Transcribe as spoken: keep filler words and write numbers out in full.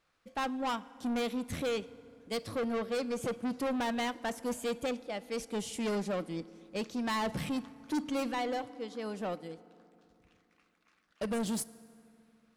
C'est pas moi qui mériterais d'être honorée, mais c'est plutôt ma mère, parce que c'est elle qui a fait ce que je suis aujourd'hui et qui m'a appris toutes les valeurs que j'ai aujourd'hui. Eh ben, juste